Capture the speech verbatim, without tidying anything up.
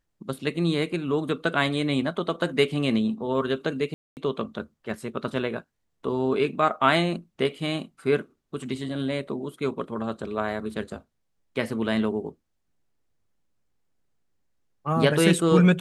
बस लेकिन ये है कि लोग जब तक आएंगे नहीं ना तो तब तक देखेंगे नहीं, और जब तक देखेंगे तो तब तक कैसे पता चलेगा। तो एक बार आए, देखें, फिर कुछ डिसीजन लें, तो उसके ऊपर थोड़ा सा चल रहा है अभी चर्चा, कैसे बुलाएं लोगों को। हाँ या तो वैसे एक, स्कूल में